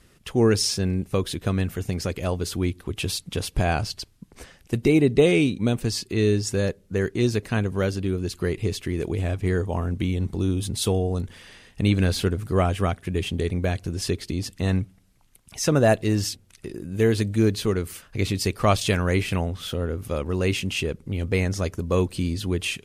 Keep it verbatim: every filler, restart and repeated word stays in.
tourists and folks who come in for things like Elvis Week, which just, just passed. The day-to-day Memphis is that there is a kind of residue of this great history that we have here of R and B and blues and soul and, and even a sort of garage rock tradition dating back to the sixties. And some of that is there's a good sort of, I guess you'd say, cross-generational sort of uh, relationship. You know, bands like the Bo Keys, which